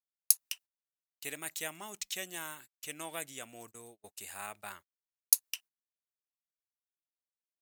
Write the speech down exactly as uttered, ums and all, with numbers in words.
Kĩrĩma kĩa Mount Kenya kĩnogagia mũndũ gũkĩhamba.